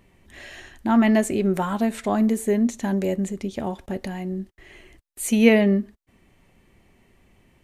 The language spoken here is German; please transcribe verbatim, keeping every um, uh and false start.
Na, wenn das eben wahre Freunde sind, dann werden sie dich auch bei deinen Zielen